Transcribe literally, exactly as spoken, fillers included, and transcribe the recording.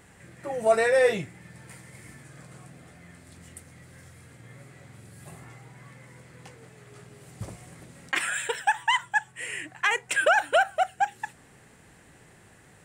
Tu, Valerei!